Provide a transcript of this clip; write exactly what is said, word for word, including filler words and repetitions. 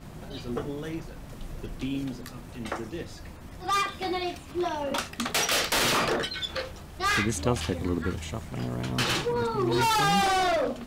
That is a little laser that beams up into the disc. So that's going to explode. So this does take a little bit of shuffling around. Whoa! Whoa!